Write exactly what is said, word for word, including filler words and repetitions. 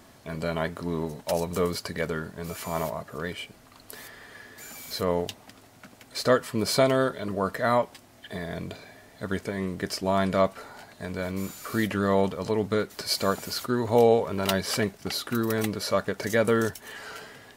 and then I glue all of those together in the final operation. So start from the center and work out, and everything gets lined up, and then pre-drilled a little bit to start the screw hole, and then I sink the screw in to suck it together,